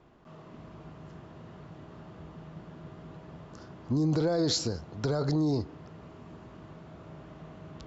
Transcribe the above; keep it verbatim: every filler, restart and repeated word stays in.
не нравишься драгни